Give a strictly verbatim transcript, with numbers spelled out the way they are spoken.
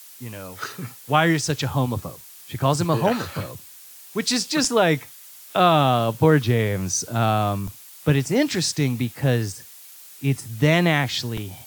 you know, why are you such a homophobe? She calls him a yeah. homophobe, which is just like, oh, poor James. Um, but it's interesting because it's then actually